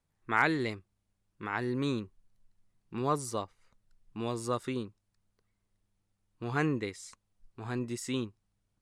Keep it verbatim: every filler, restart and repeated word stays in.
معلم، معلمين. موظف، موظفين. مهندس، مهندسين.